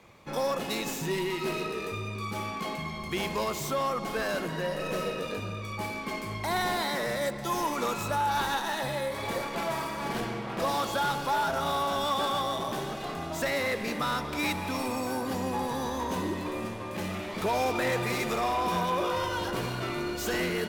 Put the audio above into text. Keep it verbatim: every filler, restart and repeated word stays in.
Ordisi, vivo sol per te e tu lo sai cosa farò se mi manchi tu, come vivrò se